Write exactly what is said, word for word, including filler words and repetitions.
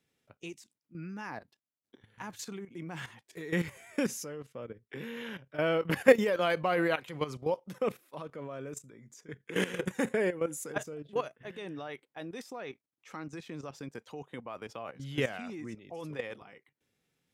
It's mad. Absolutely mad. It is so funny. Um, yeah, like my reaction was, "What the fuck am I listening to?" It was so so. Uh, what again? Like, and this like transitions us into talking about this artist. Yeah, he is we need on there like